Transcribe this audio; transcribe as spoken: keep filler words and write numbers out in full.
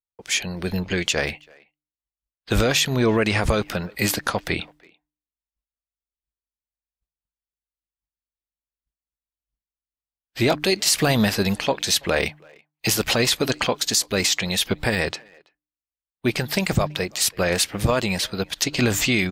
option within BlueJ. The version we already have open is the copy. The update display method in clock display is the place where the clock's display string is prepared. We can think of update display as providing us with a particular view